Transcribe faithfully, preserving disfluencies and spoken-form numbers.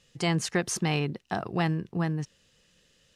Dan Scripps made uh, when when the